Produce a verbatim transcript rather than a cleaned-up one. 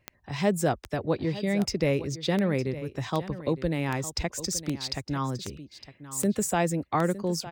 A heads up that what you're hearing today is generated with the help of OpenAI's text-to-speech technology, synthesizing articles